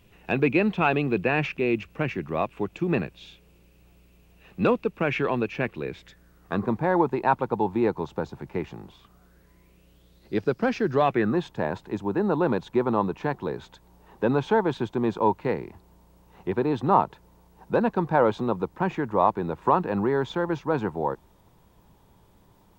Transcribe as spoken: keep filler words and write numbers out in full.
and begin timing the dash gauge pressure drop for two minutes. Note the pressure on the checklist and compare with the applicable vehicle specifications. If the pressure drop in this test is within the limits given on the checklist, then the service system is okay. If it is not, then a comparison of the pressure drop in the front and rear service reservoir